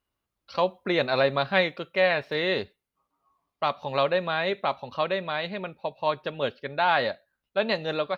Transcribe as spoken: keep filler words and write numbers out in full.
เขาเปลี่ยนอะไรมาให้ก็แก้สิ ปรับของเราได้ไหม ปรับของเขาได้ไหม ให้มันพอ ๆ จะ merge กันได้อะ แล้วเนี่ยเงินเราก็